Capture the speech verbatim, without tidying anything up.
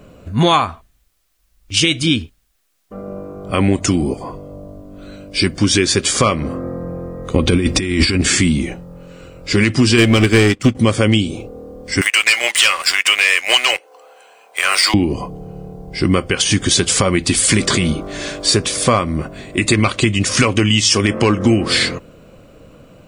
Moi, j'ai dit. À mon tour, j'épousais cette femme quand elle était jeune fille. Je l'épousais malgré toute ma famille. Je lui donnais mon bien, je lui donnais mon nom. Et un jour, je m'aperçus que cette femme était flétrie. Cette femme était marquée d'une fleur de lys sur l'épaule gauche.